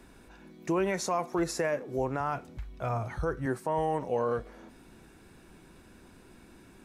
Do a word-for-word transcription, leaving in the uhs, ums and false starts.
Doing a soft reset will not uh, hurt your phone or